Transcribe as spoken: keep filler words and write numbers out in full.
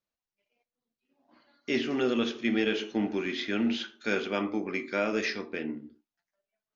És una de les primeres composicions que es van publicar de Chopin.